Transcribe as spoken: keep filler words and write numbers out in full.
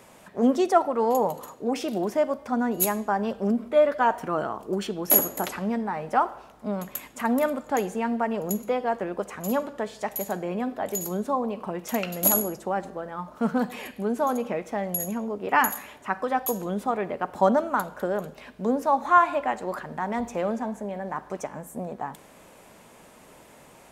운기적으로 오십오 세부터는 이 양반이 운때가 들어요. 오십오 세부터 작년 나이죠. 음, 작년부터 이 양반이 운때가 들고 작년부터 시작해서 내년까지 문서운이 걸쳐있는 형국이 좋아지거든요. 문서운이 걸쳐있는 형국이라 자꾸자꾸 문서를 내가 버는 만큼 문서화 해가지고 간다면 재운 상승에는 나쁘지 않습니다.